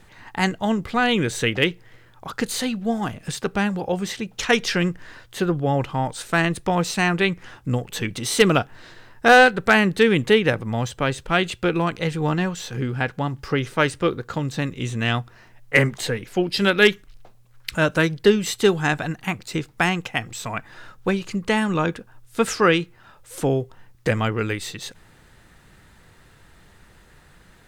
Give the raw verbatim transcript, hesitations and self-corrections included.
And on playing the C D, I could see why, as the band were obviously catering to the Wild Hearts fans by sounding not too dissimilar. Uh, the band do indeed have a MySpace page, but like everyone else who had one pre-Facebook, the content is now empty. Fortunately, uh, they do still have an active Bandcamp site where you can download for free full demo releases.